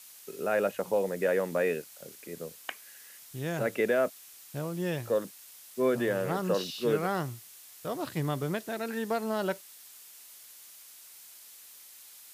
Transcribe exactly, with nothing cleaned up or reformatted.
לילה שחור מגיע יום בהיר, אז כאילו, suck it up, hell yeah, כל good, yeah, it's all good. טוב אחי, מה באמת נראה לי דיברנו על